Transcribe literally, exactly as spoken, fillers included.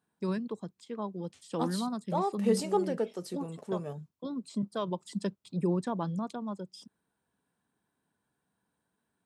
여행도 같이 가고 와 진짜 아 얼마나 진짜? 배신감 재밌었는지. 들겠다 어 지금 진짜 그러면. 어 진짜 막 진짜 여자 만나자마자 진